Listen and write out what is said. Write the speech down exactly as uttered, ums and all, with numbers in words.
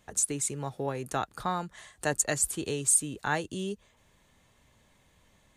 at stacie mahoy dot com. That's S T A C I E